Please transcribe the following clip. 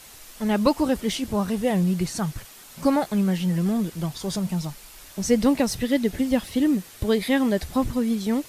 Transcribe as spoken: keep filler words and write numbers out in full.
On a beaucoup réfléchi pour arriver à une idée simple. Comment on imagine le monde dans soixante-quinze ans ? On s'est donc inspiré de plusieurs films pour écrire notre propre vision